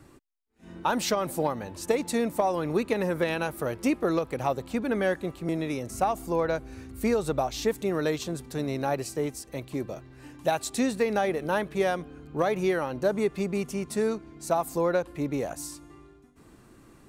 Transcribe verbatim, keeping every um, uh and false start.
I'm Sean Foreman. Stay tuned following Weekend in Havana for a deeper look at how the Cuban-American community in South Florida feels about shifting relations between the United States and Cuba. That's Tuesday night at nine p m right here on W P B T two, South Florida P B S.